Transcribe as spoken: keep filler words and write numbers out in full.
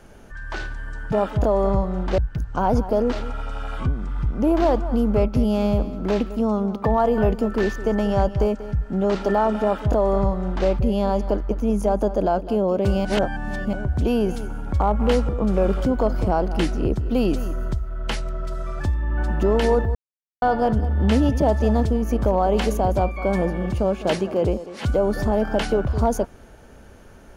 तो आजकल बेवा इतनी बैठी हैं, लड़कियों कुंवारी लड़कियों के रिश्ते नहीं आते, जो तलाक याफ्ता बैठी हैं आजकल इतनी ज़्यादा तलाक़ें हो रही हैं। प्लीज़ आप लोग उन लड़कियों का ख्याल कीजिए प्लीज़, जो वो अगर नहीं चाहती ना किसी कुंवारी के साथ आपका हस्बैंड शौहर शादी करे, जब वो सारे खर्चे उठा सकते